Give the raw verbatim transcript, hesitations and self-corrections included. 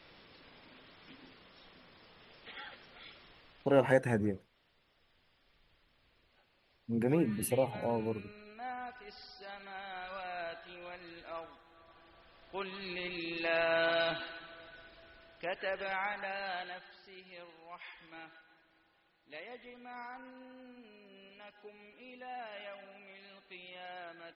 اتفرج على حاجات هاديه. جميل قل بصراحه، اه لمن برضه. ما في السماوات والأرض قل لله كتب على نفسه الرحمة ليجمعنكم إلى يوم القيامة